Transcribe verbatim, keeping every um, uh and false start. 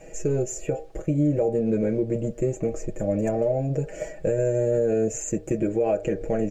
surpris lors d'une de ma mobilité, donc c'était en Irlande, euh, c'était de voir à quel point les